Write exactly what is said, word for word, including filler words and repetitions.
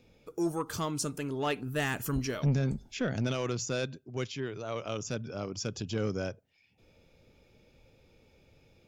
overcome something like that from Joe. And then sure, and then I would have said, "What's your?" I would, I would have said, I would have said to Joe that